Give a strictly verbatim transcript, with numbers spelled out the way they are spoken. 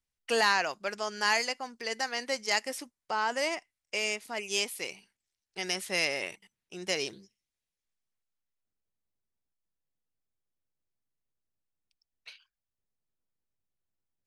Claro, perdonarle completamente ya que su padre eh, fallece en ese interín.